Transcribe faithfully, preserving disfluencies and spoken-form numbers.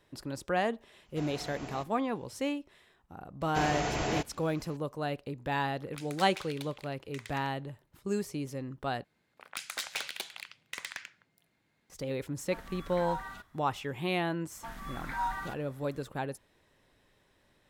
It's going to spread. It may start in California. We'll see. Uh, but it's going to look like a bad, it will likely look like a bad flu season, but stay away from sick people, wash your hands, you know, try to avoid those crowded.